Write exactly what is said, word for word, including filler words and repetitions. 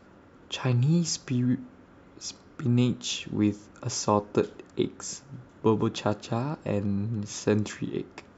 Chinese Spinach with Assorted Eggs Bubur Cha Cha and Century Egg